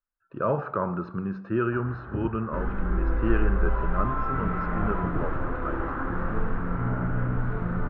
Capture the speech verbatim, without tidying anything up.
Die Aufgaben des Ministeriums wurden auf die Ministerien der Finanzen und des Inneren aufgeteilt.